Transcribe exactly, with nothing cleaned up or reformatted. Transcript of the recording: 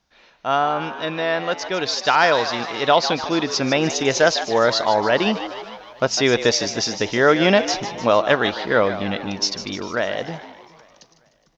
Um, and then let's go to styles. It also included some main C S S for us already. Let's see what this is. This is the hero unit. Well, every hero unit needs to be red.